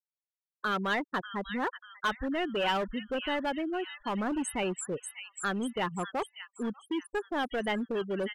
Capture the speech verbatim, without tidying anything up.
আমাৰ শাখাত হোৱা আপোনাৰ বেয়া অভিজ্ঞতাৰ বাবে মই ক্ষমা বিচাৰিছো। আমি গ্ৰাহকক উৎকৃষ্ট সেৱা প্ৰদান কৰিবলৈ